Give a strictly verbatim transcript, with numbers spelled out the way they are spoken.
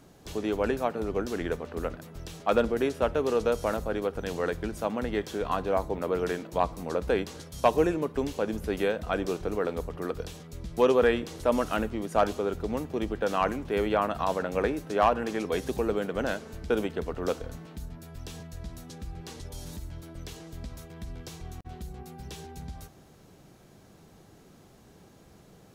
புதிய வழிகாட்டுதல்கள் வெளியிடப்பட்டுள்ளன. அதன்படி சட்டவிரோத பண பரிவர்த்தனை வழக்கில் சம்மனை ஏற்று ஆஜராகும் நபர்களின் வாக்குமூலத்தை பகலில் மட்டும் பதிவு செய்ய அறிவுறுத்தல் வழங்கப்பட்டுள்ளது. ஒருவரை சம்மன் அனுப்பி விசாரிப்பதற்கு முன் குறிப்பிட்ட நாளில் தேவையான ஆவணங்களை தயார் நிலையில் வைத்துக் கொள்ள வேண்டும் என தெரிவிக்கப்பட்டுள்ளது.